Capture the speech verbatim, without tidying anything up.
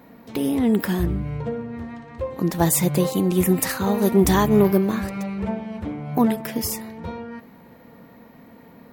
stehlen kann. Und was hätte ich in diesen traurigen Tagen nur gemacht, ohne Küsse?